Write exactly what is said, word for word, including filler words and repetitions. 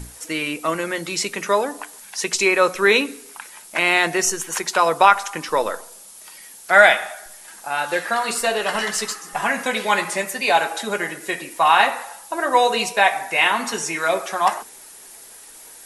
It's the Onumen D C controller, sixty-eight oh three, and this is the six dollar boxed controller. All right, uh, they're currently set at one thirty-one intensity out of two hundred fifty-five. I'm going to roll these back down to zero, turn off